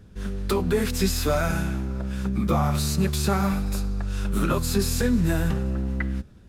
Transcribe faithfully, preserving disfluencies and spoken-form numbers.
Tobě chci své básně psát, v noci si mě